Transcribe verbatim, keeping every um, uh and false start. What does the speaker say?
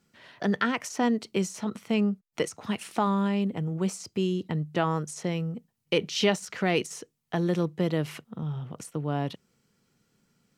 An accent is something that's quite fine and wispy and dancing. It just creates a little bit of, oh, what's the word?